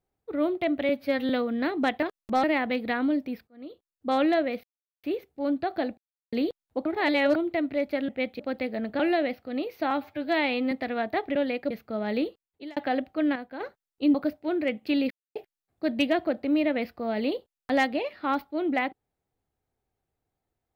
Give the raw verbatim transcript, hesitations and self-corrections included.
Room టెంపరేచర్లో ఉన్న butter bowl యాభై గ్రాములు తీసుకొని బౌల్లో వేసి స్పూన్తో కలుపుకోవాలి. ఒకవేళ రూమ్ టెంపరేచర్లో పేర్చిపోతే కనుక బౌల్లో వేసుకొని సాఫ్ట్గా అయిన తర్వాత ప్రిలో లేక వేసుకోవాలి. ఇలా కలుపుకున్నాక ఒక స్పూన్ రెడ్ చిల్లీ ఫ్లేక్స్, కొద్దిగా కొత్తిమీర వేసుకోవాలి. అలాగే హాఫ్ స్పూన్ బ్లాక్